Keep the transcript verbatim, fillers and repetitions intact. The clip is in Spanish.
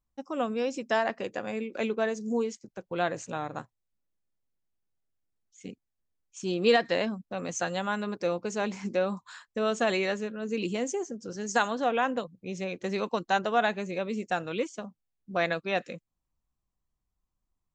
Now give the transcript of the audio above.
A Colombia a visitar, acá hay también hay, hay lugares muy espectaculares, la verdad. Sí. Sí, mira, te dejo, me están llamando, me tengo que salir, debo, debo salir a hacer unas diligencias, entonces estamos hablando y se- te sigo contando para que sigas visitando, ¿listo? Bueno, cuídate.